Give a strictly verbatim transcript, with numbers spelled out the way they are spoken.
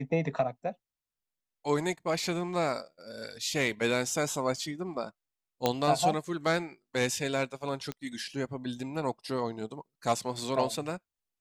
Neydi karakter? Oyuna ilk başladığımda e, şey bedensel savaşçıydım da ondan Aha, sonra full ben B S'lerde falan çok iyi güçlü yapabildiğimden okçu oynuyordum. Kasması zor tamam. olsa da